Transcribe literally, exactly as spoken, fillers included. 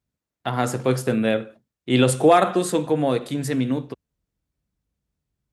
Ajá, se puede extender. Y los cuartos son como de quince minutos.